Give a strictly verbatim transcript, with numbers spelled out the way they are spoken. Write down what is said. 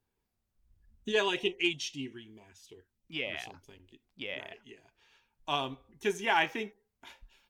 Yeah, like an H D remaster. Yeah. Or something. Yeah. Right, yeah. Um, because, yeah, I think